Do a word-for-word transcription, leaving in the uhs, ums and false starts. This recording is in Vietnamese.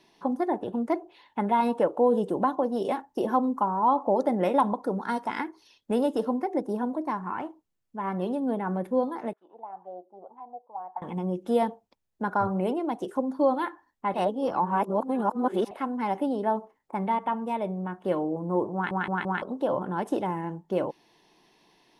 Không thích là chị không thích. Thành ra như kiểu cô dì chú bác của chị á, chị không có cố tình lấy lòng bất cứ một ai cả. Nếu như chị không thích là chị không có chào hỏi. Và nếu như người nào mà thương á là chị làm về chị vẫn hay mua quà tặng người này người kia. Mà còn nếu như mà chị không thương á là để cái họ hỏi nữa nữa không có rỉ thăm hay là cái gì đâu. Thành ra trong gia đình mà kiểu nội ngoại ngoại ngoại ngoại cũng kiểu nói chị là kiểu